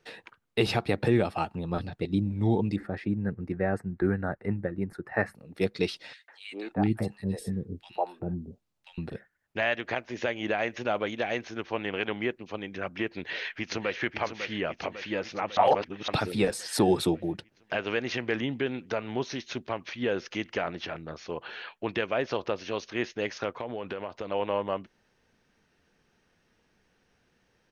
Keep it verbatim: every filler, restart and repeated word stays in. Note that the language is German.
Ich habe ja Pilgerfahrten gemacht nach Berlin, nur um die verschiedenen und diversen Döner in Berlin zu testen. Und wirklich, jeder Jede einzelne einzelne ist Bombe. Bombe. Bombe. Naja, du kannst nicht sagen jeder einzelne, aber jeder einzelne von den renommierten, von den etablierten, wie zum Beispiel Pamphia. Pamphia ist ein Auch absoluter Wahnsinn. Papier ist so, so gut. Also wenn ich in Berlin bin, dann muss ich zu Pamphia. Es geht gar nicht anders so. Und der weiß auch, dass ich aus Dresden extra komme und der macht dann auch noch mal ein